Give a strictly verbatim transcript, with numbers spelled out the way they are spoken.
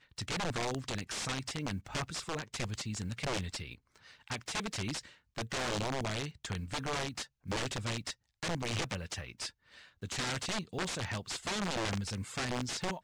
to get involved in exciting and purposeful activities in the community. Activities that go a long way to invigorate, motivate and rehabilitate. The charity also helps family members and friends who are